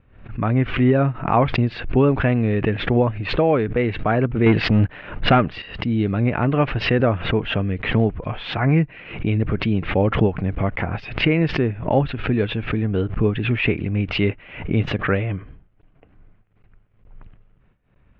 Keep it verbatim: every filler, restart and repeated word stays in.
mange flere afsnit, både omkring øh, den store historie bag spejderbevægelsen, samt de mange andre facetter, såsom øh, knop og sange, inde på din foretrukne podcast tjeneste, og selvfølgelig også følge med på det sociale medie Instagram.